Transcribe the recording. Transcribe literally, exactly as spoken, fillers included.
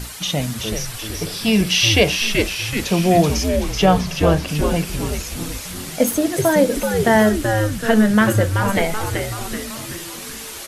changes, a huge shift towards just working paperless. It seems like there's kind of a massive panic